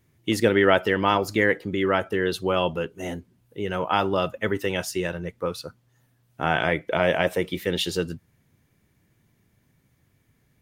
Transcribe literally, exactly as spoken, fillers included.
he's going to be right there. Myles Garrett can be right there as well. But, man, you know, I love everything I see out of Nick Bosa. I I, I think he finishes at the